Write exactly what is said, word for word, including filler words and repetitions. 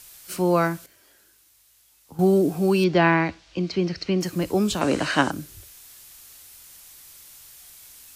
voor hoe, hoe je daar in twintig twintig mee om zou willen gaan.